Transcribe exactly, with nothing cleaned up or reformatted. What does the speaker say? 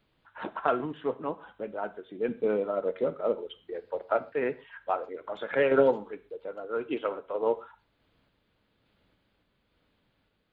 al uso, ¿no? Vendrá el presidente de la región, claro, pues un día importante, va a venir el consejero, un príncipe charlador y sobre todo